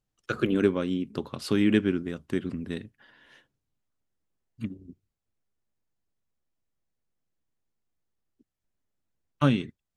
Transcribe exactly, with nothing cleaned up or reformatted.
近くに寄ればいいとか、そういうレベルでやってるんで、うん、はい。